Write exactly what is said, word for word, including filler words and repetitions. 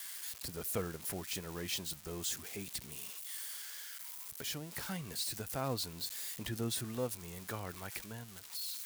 to the third and fourth generations of those who hate me, but showing kindness to the thousands and to those who love me and guard my commandments.